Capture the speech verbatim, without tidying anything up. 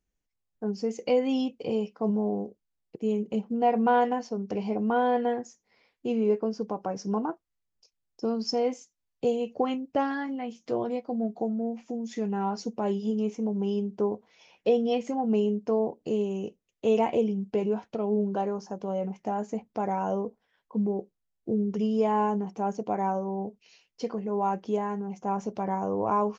Entonces Edith es como, tien- es una hermana, son tres hermanas y vive con su papá y su mamá. Entonces, eh, cuenta en la historia como cómo funcionaba su país en ese momento. En ese momento eh, era el Imperio Austrohúngaro, o sea, todavía no estaba separado como Hungría, no estaba separado Checoslovaquia, no estaba separado